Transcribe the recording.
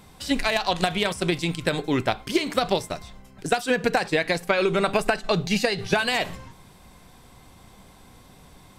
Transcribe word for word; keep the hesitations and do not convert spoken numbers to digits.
a ja odnabijam sobie dzięki temu ulta. Piękna postać. Zawsze mnie pytacie, jaka jest twoja ulubiona postać? Od dzisiaj Janet.